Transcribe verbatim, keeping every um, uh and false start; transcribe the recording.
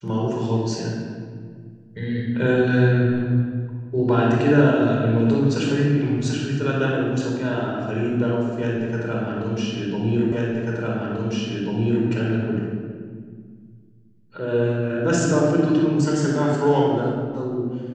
معروفة خالص يعني. آه وبعد كده لما ودوه المستشفى دي، المستشفى دي طلعت بقى ملبوسة وفيها عفاريت بقى، وفيها الدكاترة ما عندهمش ضمير، وفيها الدكاترة ما عندهمش ضمير والكلام ده كله. آه بس بقى فضلوا طول المسلسل بقى في رعب بقى،